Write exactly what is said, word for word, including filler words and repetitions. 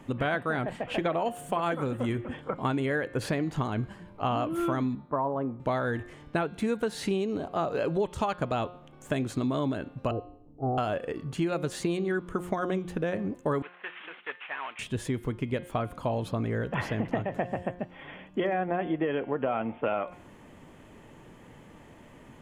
the background. She got all five of you on the air at the same time uh, from Brawling Bard. Now, do you have a scene? Uh, we'll talk about things in a moment, but uh, do you have a scene you're performing today? Or was this just a challenge to see if we could get five calls on the air at the same time? Yeah, no, you did it. We're done, so...